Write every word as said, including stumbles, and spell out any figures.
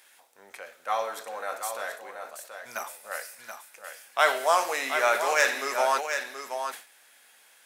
Okay, dollars going out the stack. We not stack. No, right, no, right. All right. Well, why don't we uh, go ahead and move on? Go ahead and move on.